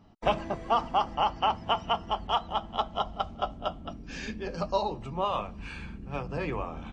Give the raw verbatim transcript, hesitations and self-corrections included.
Oh, Damar. Uh, there you are.